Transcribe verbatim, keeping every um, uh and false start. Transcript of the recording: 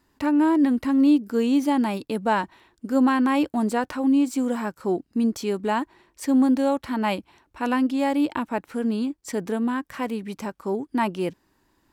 नोंथाङा नोंथांनि गैयै जानाय एबा गोमानाय अनजाथावनि जिउराहाखौ मिन्थियोब्ला, सोमोन्दोआव थानाय फालांगियारि आफादफोरनि सोद्रोमा खारि बिथाखौ नागिर।